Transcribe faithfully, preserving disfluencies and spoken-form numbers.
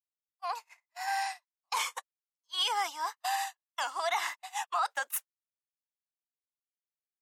いいわよ。ほら、もっとつ